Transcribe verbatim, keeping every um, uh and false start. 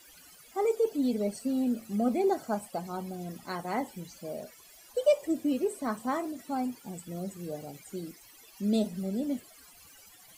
حالا که پیر بشیم مدل خواسته هامون عوض میشه. دیگه تو پیری سفر میخوایم از نوع زیارتی، مهمونی میخوایم.